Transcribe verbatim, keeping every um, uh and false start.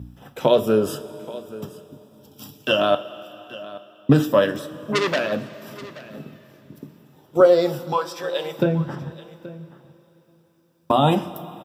causes uh, uh, misfires. Really bad. Rain, moisture, anything. Mine?